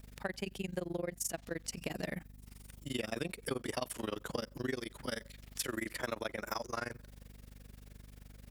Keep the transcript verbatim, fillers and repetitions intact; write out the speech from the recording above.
partaking the Lord's Supper together? Yeah, I think it would be helpful real quick, really quick to read kind of like an outline